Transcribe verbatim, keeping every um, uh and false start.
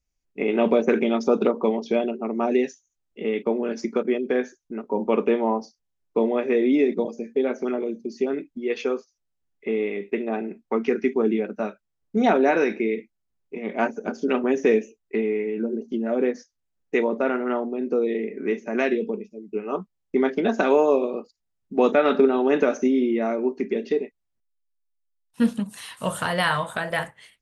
Eh, no puede ser que nosotros como ciudadanos normales, eh, comunes y corrientes, nos comportemos como es debido y como se espera según la Constitución y ellos eh, tengan cualquier tipo de libertad. Ni hablar de que eh, hace, hace unos meses eh, los legisladores te votaron un aumento de, de salario, por ejemplo, ¿no? ¿Te imaginas a vos votándote un aumento así a gusto y piacere? Ojalá, ojalá.